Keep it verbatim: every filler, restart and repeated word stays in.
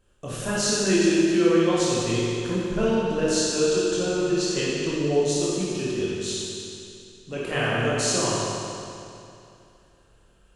A fascinated curiosity compelled Leicester to turn his head towards the fugitives. The cab had stopped.